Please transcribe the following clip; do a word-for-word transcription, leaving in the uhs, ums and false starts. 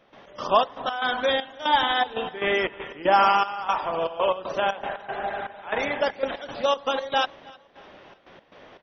خطة بقلبي يا حسين. أريدك الحس يوصل إلى